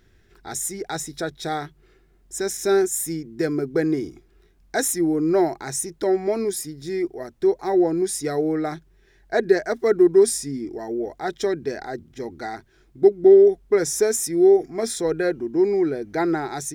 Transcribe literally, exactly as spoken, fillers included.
asi asitsatsa sesẽ si de megbe nɛ. Esi wònɔ asi tɔm mɔnu si dzi wòato awɔ nu siawo la, eɖe eƒe ɖoɖo si wòawɔ atsɔ ɖe adzɔga gbogbowo kple se siwo mesɔ ɖe ɖoɖo nu le Ghana asi.